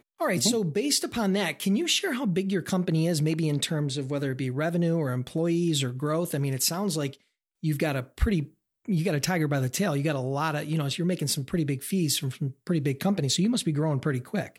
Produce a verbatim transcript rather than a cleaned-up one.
All right. Mm-hmm. So based upon that, can you share how big your company is, maybe in terms of whether it be revenue or employees or growth? I mean, it sounds like you've got a pretty, you got a tiger by the tail. You got a lot of, you know, so you're making some pretty big fees from, from pretty big companies. So you must be growing pretty quick.